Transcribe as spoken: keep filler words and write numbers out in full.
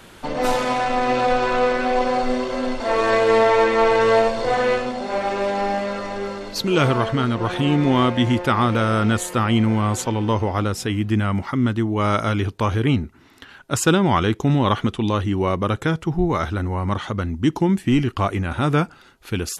بسم الله الرحمن الرحيم، وبه تعالى نستعين، وصلى الله على سيدنا محمد وآله الطاهرين. السلام عليكم ورحمة الله وبركاته، وأهلا ومرحبا بكم في لقائنا هذا فلسطين